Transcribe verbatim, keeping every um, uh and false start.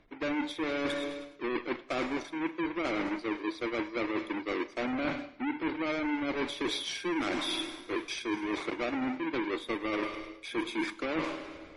Więc odpadów nie pozwalam zagłosować za wotum zaufania, nie pozwalam nawet się wstrzymać przy głosowaniu, będę głosował przeciwko.